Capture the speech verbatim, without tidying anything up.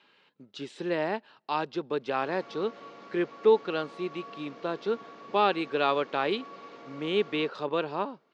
जिसलै अज्ज बजारै च क्रिप्टोकरंसी दी कीमता च भारी गिरावट आई, में बेखबर हा।